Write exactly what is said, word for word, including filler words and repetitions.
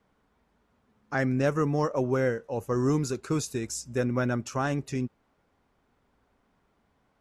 I'm never more aware of a room's acoustics than when I'm trying to